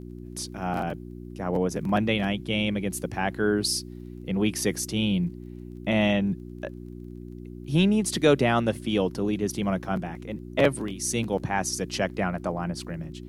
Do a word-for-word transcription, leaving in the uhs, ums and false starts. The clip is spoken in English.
uh, God, what was it? Monday night game against the Packers in Week sixteen, and he needs to go down the field to lead his team on a comeback, and every single pass is a check down at the line of scrimmage.